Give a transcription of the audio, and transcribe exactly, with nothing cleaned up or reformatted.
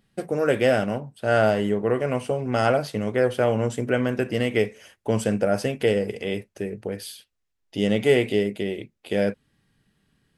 que uno le queda, ¿no? O sea, yo creo que no son malas, sino que, o sea, uno simplemente tiene que concentrarse en que, este, pues, tiene que, que, que, que